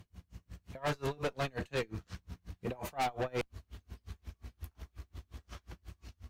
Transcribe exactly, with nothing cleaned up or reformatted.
Ours is a little bit leaner too. It don't fry away.